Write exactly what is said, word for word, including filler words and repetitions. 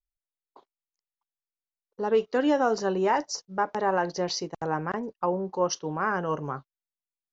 La victòria dels aliats va parar l'exèrcit alemany a un cost humà enorme.